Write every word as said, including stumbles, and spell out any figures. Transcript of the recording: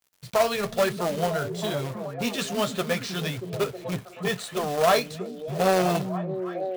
He's probably going to play for one or two. He just wants to make sure that he, put, he fits the right mold